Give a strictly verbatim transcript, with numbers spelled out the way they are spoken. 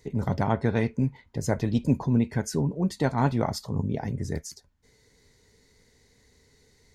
in Radargeräten, der Satellitenkommunikation und der Radioastronomie eingesetzt.